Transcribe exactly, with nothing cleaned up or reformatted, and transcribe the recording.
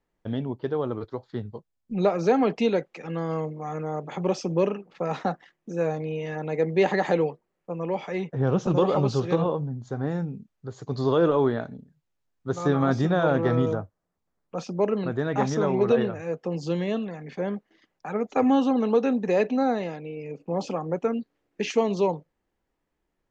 كمان وكده، ولا بتروح فين بقى؟ لا زي ما قلت لك، انا انا بحب راس البر. ف زي يعني انا جنبي حاجه حلوه، فانا اروح ايه؟ هي راس فانا البر اروح انا ابص غيرها. زرتها من زمان، بس كنت صغير قوي يعني. بس لا لا، راس مدينة البر جميلة. راس البر من مدينة احسن جميلة المدن ورايقة. آه، تنظيميا، يعني فاهم. عارف انت معظم المدن بتاعتنا يعني في مصر عامه مفيش فيها نظام.